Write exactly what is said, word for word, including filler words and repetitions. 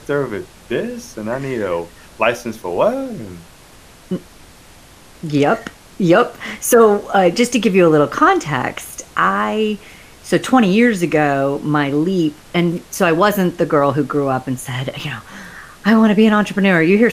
service this, and I need a license for what? And... Yep, yep. So uh, just to give you a little context, I, so twenty years ago, my leap, and so I wasn't the girl who grew up and said, you know, I want to be an entrepreneur. You hear